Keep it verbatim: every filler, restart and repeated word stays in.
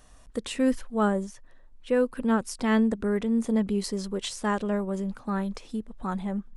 The truth was, Joe could not stand the burdens and abuses which Sadler was inclined to heap upon him.